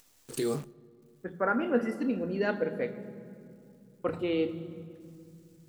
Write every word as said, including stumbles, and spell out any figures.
Digo, Pues para mí no existe ninguna idea perfecta, porque